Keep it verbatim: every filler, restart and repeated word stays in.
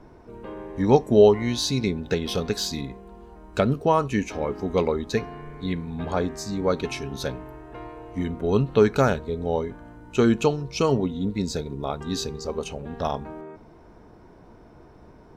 如果過於思念地上的事，僅關注財富嘅累積，而唔係智慧嘅傳承，原本對家人嘅愛，最終將會演變成難以承受嘅重擔。